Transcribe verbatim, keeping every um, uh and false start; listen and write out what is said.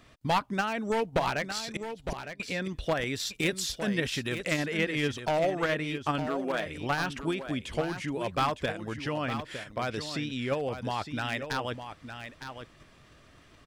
Mach nine Robotics, Mach nine Robotics in place, in its place, initiative, its and it initiative, is already it is underway. Already Last underway. week we told Last you about that, and we're joined by the C E O of Mach nine, Alec.